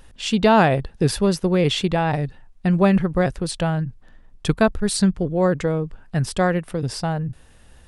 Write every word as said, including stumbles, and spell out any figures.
She died, this was the way she died, and when her breath was done, took up her simple wardrobe and started for the sun.